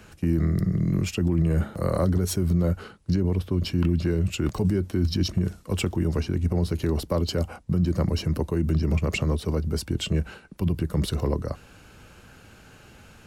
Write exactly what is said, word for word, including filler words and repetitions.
szczególnie agresywne, gdzie po prostu ci ludzie, czy kobiety z dziećmi oczekują właśnie takiej pomocy, takiego wsparcia. Będzie tam osiem pokoi, będzie można przenocować bezpiecznie pod opieką psychologa.